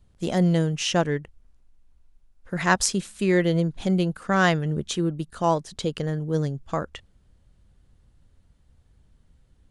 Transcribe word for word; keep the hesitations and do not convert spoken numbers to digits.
The unknown shuddered. Perhaps he feared an impending crime in which he would be called to take an unwilling part.